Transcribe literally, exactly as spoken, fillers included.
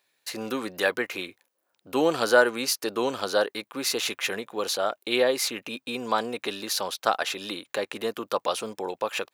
सिंधू विद्यापीठ ही दोन हजार वीस ते दोन हजार एकवीस ह्या शिक्षणीक वर्सा ए आय सी टी ई न मान्य केल्ली संस्था आशिल्ली काय कितें तूं तपासून पळोवपाक शकता?